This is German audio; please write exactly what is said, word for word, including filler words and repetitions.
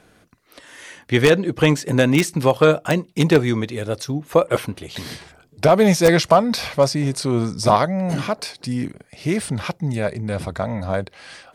Wir werden übrigens in der nächsten Woche ein Interview mit ihr dazu veröffentlichen. Da bin ich sehr gespannt, was sie hier zu sagen hat. Die Häfen hatten ja in der Vergangenheit